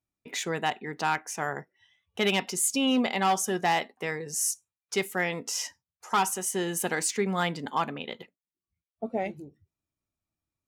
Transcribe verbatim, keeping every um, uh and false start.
make sure that your docs are getting up to steam, and also that there's different processes that are streamlined and automated. Okay. Mm-hmm.